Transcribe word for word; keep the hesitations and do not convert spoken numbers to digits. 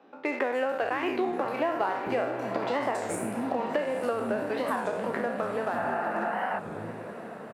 ते कळलं होतं आणि तू पहिलं वाद्य तुझ्यासाठी कोणतं घेतलं होतं, तुझ्या हातात कुठलं पहिलं वाद्य?